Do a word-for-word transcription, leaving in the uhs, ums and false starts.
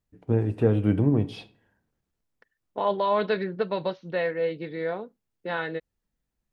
Ve ihtiyacı duydun mu hiç? Vallahi orada bizde babası devreye giriyor. Yani